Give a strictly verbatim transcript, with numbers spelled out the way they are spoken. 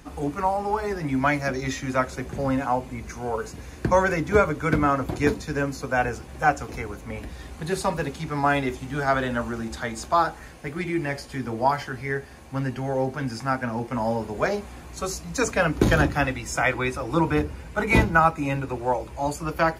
open all the way, then you might have issues actually pulling out the drawers. However, they do have a good amount of give to them, so that is that's okay with me. But just something to keep in mind if you do have it in a really tight spot, like we do next to the washer here. When the door opens, it's not going to open all of the way, so it's just kind of going to kind of be sideways a little bit. But again, not the end of the world. Also, the fact